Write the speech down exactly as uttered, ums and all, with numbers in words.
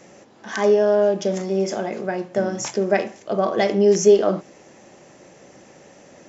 hire journalists or like writers to write about like music or